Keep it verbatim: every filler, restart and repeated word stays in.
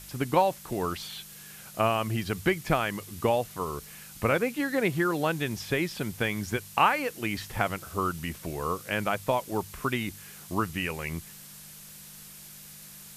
to the golf course. Um, he's a big-time golfer. But I think you're going to hear London say some things that I at least haven't heard before, and I thought were pretty revealing.